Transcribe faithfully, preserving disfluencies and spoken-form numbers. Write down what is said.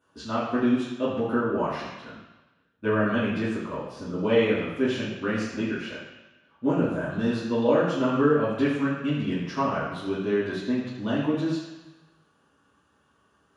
has not produced a Booker Washington. There are many difficulties in the way of efficient race leadership. One of them is the large number of different Indian tribes with their distinct languages,